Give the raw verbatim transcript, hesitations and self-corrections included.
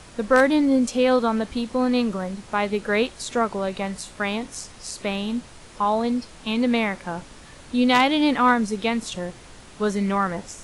The burden entailed on the people in England by the great struggle against France, Spain, Holland, and America, united in arms against her, was enormous.